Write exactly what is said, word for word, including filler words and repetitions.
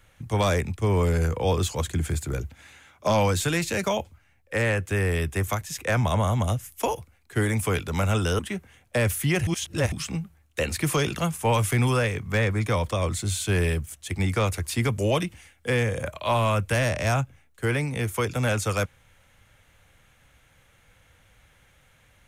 på vej ind på øh, årets Roskilde Festival. Og så læste jeg i går, at øh, det faktisk er meget, meget, meget få curlingforældre. Man har lavet det af fire tusind danske forældre for at finde ud af, hvad, hvilke opdragelsesteknikker og taktikker bruger de. Øh, og der er curlingforældrene altså